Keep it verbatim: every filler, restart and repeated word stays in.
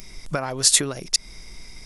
But I was too late.